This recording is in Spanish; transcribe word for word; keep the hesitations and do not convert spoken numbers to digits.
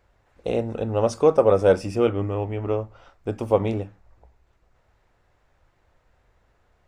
en, en una mascota para saber si se vuelve un nuevo miembro de tu familia.